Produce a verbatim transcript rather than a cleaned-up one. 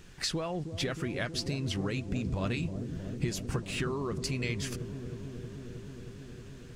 Maxwell, Jeffrey Epstein's rapey buddy, his procurer of teenage